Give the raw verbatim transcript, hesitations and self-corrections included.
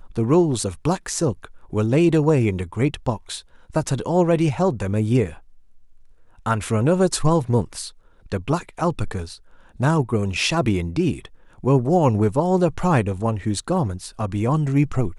the rolls of black silk were laid away in the great box that had already held them a year. And for another twelve months, the black alpacas, now grown shabby indeed, were worn with all the pride of one whose garments are beyond reproach.